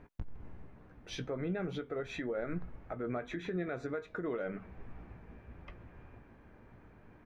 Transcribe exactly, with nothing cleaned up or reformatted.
Przypominam, że prosiłem, aby Maciusia nie nazywać królem.